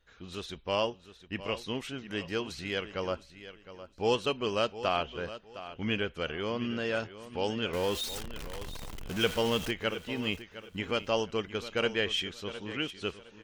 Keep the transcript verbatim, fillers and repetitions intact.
Засыпал и, проснувшись, глядел в зеркало. Поза была та же, умиротворенная, в полный рост. Для полноты картины не хватало только скорбящих сослуживцев